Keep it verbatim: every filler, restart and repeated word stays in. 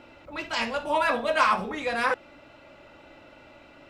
ไม่แต่งแล้วพ่อแม่ผมก็ด่าผมอีกนะ